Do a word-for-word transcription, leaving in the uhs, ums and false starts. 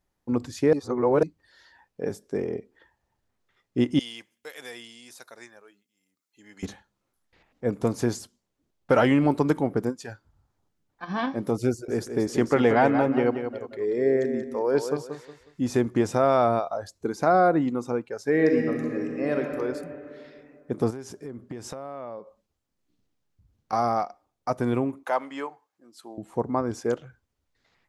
noticiero, Global, este, y, y de ahí sacar dinero y, y vivir. Entonces, pero hay un montón de competencia. Ajá. Entonces, este, este siempre, siempre le ganan, llega primero que él y todo eso, eso, y se empieza a estresar y no sabe qué hacer y no tiene dinero y todo eso. Entonces empieza a, a tener un cambio en su forma de ser,